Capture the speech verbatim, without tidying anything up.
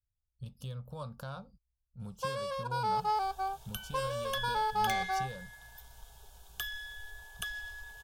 I kin kwon kan mucele ki muna mucele aye dek me acel.